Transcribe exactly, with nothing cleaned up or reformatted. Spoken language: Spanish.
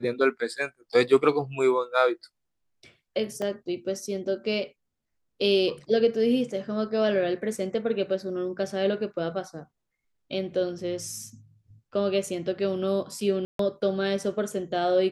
perdiendo el presente. Entonces yo creo que es un muy buen hábito. Exacto, y pues siento que eh, lo que tú dijiste es como que valorar el presente porque pues uno nunca sabe lo que pueda pasar. Entonces, como que siento que uno, si uno toma eso por sentado y